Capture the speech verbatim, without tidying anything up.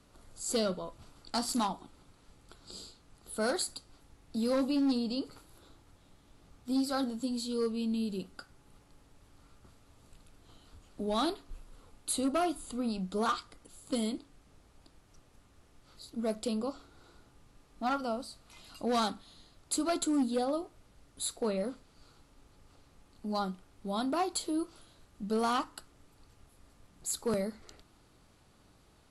sailboat, a small one. First, you will be needing, these are the things you will be needing. One two by three black thin rectangle, one of those. One two by two yellow square. One one by two black square.